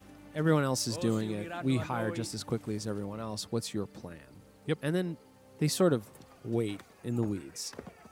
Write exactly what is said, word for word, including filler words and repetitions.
Everyone else is doing it. We hire just as quickly as everyone else. What's your plan? Yep. And then they sort of wait in the weeds.